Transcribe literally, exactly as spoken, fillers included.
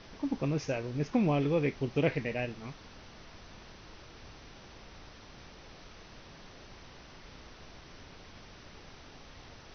¿Cómo conoces a Dune? Es como algo de cultura general, ¿no?